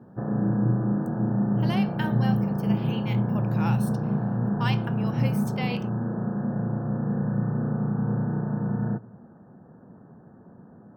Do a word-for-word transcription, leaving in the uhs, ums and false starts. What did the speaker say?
Hello and welcome to the HeyNet podcast. I am your host today.